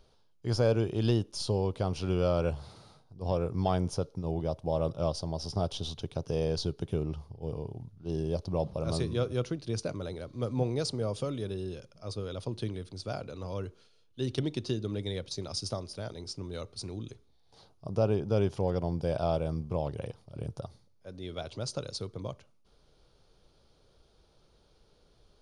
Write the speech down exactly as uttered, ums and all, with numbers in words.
Vi kan säga, är du elit så kanske du är du har mindset nog att bara ösa massa snatches och tycka att det är superkul och, och bli jättebra på det. Alltså, men... jag, jag tror inte det stämmer längre. Men många som jag följer i, alltså, i alla fall tyngdlyftningsvärlden har lika mycket tid de lägger ner på sin assistansträning som de gör på sin ollie. Ja, där, är, där är frågan om det är en bra grej eller inte. Det är ju världsmästare, så uppenbart.